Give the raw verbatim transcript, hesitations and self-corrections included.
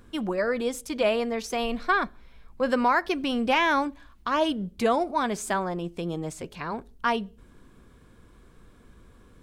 where it is today, and they're saying, huh, with the market being down, I don't want to sell anything in this account. I